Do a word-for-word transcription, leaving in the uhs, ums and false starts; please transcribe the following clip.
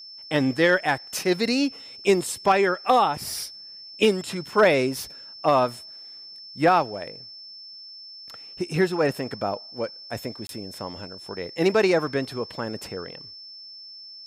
and their activity inspire us into praise of Yahweh. Here's a way to think about what I think we see in Psalm one forty-eight. Anybody ever been to a planetarium?